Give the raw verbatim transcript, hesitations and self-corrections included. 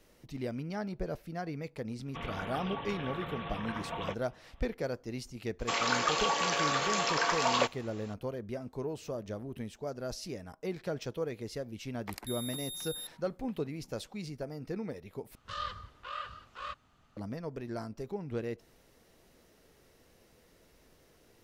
utili a Mignani per affinare i meccanismi tra Ramu e i nuovi compagni di squadra. Per caratteristiche prettamente tecniche, il ventottenne che l'allenatore biancorosso ha già avuto in squadra a Siena è il calciatore che si avvicina di più a Menez. Dal punto di vista squisitamente numerico, la meno brillante con due reti